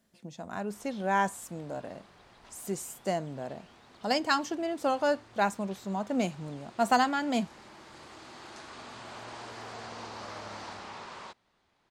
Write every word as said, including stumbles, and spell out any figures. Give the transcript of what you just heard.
میشم. عروسی رسم داره، سیستم داره. حالا این تموم شد، میریم سراغ رسم و رسومات مهمونی ها. مثلا من مهمونی